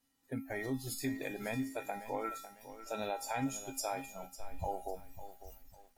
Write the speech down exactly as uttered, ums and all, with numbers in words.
Im Periodensystem der Elemente hat ein Gold seine lateinische Bezeichnung aurum.